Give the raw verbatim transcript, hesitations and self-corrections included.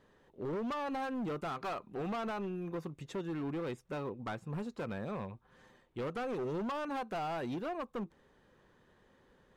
오만한 여당, 아까 오만한 것으로 비춰질 우려가 있었다고 말씀하셨잖아요. 여당이 오만하다, 이런 어떤